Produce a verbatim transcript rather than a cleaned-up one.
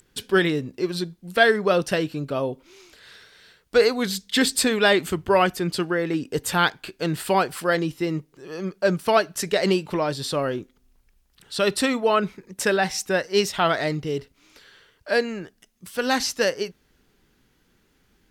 It's brilliant. It was a very well taken goal. But it was just too late for Brighton to really attack and fight for anything, and fight to get an equaliser, sorry. So two one to Leicester is how it ended. And for Leicester, it